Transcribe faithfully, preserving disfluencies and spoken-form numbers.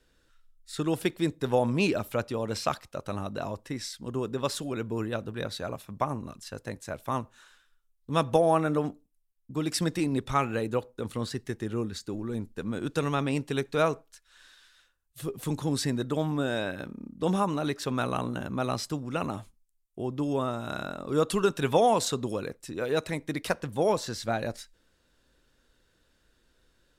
Så då fick vi inte vara med för att jag hade sagt att han hade autism. Och då, det var så det började. Då blev jag så jävla förbannad. Så jag tänkte så här, fan, de här barnen, de går liksom inte in i paraidrotten för de sitter i rullstol och inte. Utan de här med intellektuellt funktionshinder, de, de hamnar liksom mellan, mellan stolarna. Och, då, och jag trodde inte det var så dåligt. Jag, jag tänkte det kan inte vara så i Sverige att